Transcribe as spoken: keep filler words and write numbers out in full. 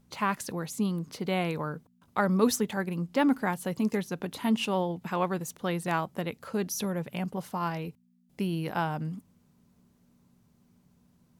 attacks that we're seeing today or are mostly targeting Democrats, I think there's a potential, however this plays out, that it could sort of amplify the um,